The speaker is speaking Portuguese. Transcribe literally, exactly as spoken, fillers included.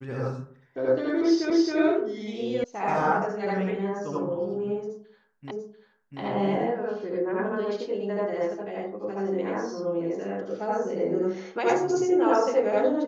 Curiosa. Eu tenho os seus dias, sabe? As laminações. É, meu filho, uma noite linda dessa, perto, vou fazer minhas unhas, eu tô fazendo. Mas, por sinal, você gosta